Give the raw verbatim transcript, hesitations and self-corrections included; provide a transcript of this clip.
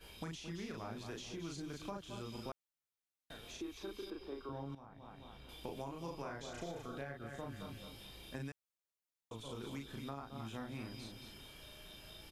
When she realized that she was in the clutches of the Black Bear, she attempted to take her own life, but one of the blacks tore her dagger from her, and then so that we could not use our hands.